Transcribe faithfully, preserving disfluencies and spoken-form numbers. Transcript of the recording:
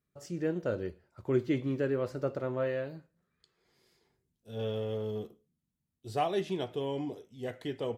den tady. A kolik těch dní tady vlastně ta tramvaj je? Uh, záleží na tom, jak je ta